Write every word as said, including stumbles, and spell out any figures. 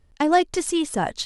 I like to see such.